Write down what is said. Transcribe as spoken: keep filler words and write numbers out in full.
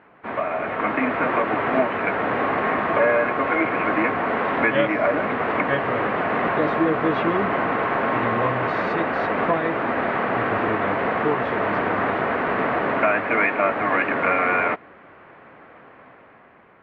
Container set level four seven. Uh, the confirmation is ready with the island. Okay, yes, we have visual. one six five. four seven. nine zero eight, nine zero eight.